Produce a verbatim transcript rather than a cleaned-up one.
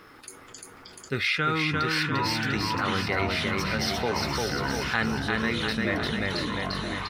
The show dismissed these allegations as false and made